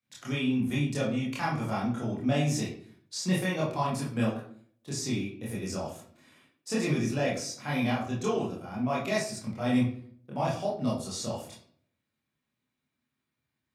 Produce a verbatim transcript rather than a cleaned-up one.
green V W camper van called Maisie, sniffing a pint of milk to see if it is off. Sitting with his legs hanging out of the door of the van, my guest is complaining that my hobnobs are soft.